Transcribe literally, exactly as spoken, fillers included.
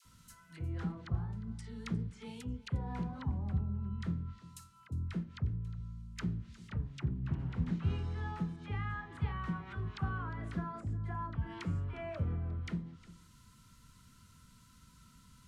We all want to take her home. Eagles jam down, the boys all stop and stare.